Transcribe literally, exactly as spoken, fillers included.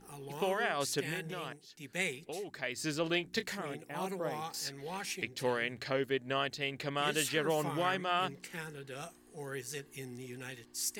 Four hours to midnight. Debate All cases are linked to current outbreaks. And Victorian COVID nineteen Commander Jerome Weimar. In Canada, or is it in the United States?